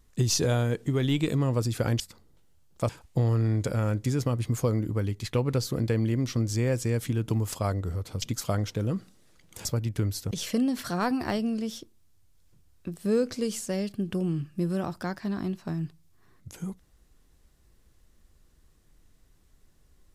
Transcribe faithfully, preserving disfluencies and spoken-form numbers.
Ich äh, überlege immer, was ich für einst. Und äh, dieses Mal habe ich mir Folgendes überlegt. Ich glaube, dass du in deinem Leben schon sehr, sehr viele dumme Fragen gehört hast. Stiegsfragen stelle. Das war die dümmste. Ich finde Fragen eigentlich wirklich selten dumm. Mir würde auch gar keine einfallen. Wirklich?